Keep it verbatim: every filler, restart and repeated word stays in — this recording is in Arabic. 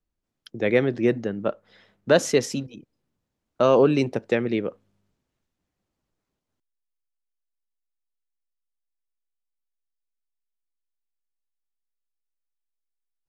ده جامد جدا بقى. بس يا سيدي، اه قول لي انت بتعمل ايه بقى.